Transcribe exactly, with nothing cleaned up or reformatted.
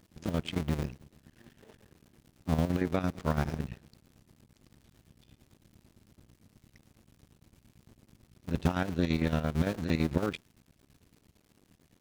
thought you did. Only by pride. The time, the uh, the verse